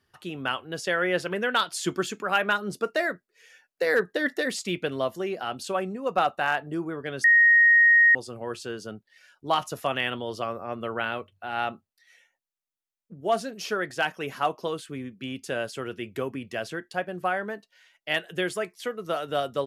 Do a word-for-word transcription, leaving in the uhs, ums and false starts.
rocky mountainous areas. I mean, they're not super, super high mountains, but they're they're they're they're steep and lovely. Um, so I knew about that, knew we were going to see animals and horses and lots of fun animals on, on the route. Um, wasn't sure exactly how close we would be to sort of the Gobi Desert type environment. And there's like sort of the, the, the